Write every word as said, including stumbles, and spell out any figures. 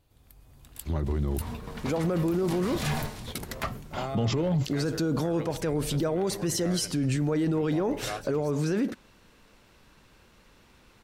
Malbruno. Georges Malbruno, bonjour. Bonjour. Vous êtes grand reporter au Figaro, spécialiste du Moyen-Orient. Alors, vous avez